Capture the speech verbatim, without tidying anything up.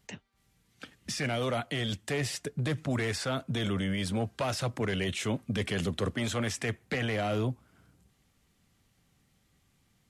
Senadora, el test de pureza del uribismo pasa por el hecho de que el doctor Pinzón esté peleado